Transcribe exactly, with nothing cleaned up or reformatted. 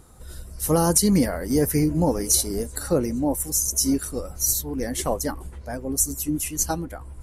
弗拉基米尔·耶菲莫维奇·克里莫夫斯基赫，苏联少将，白俄罗斯军区参谋长。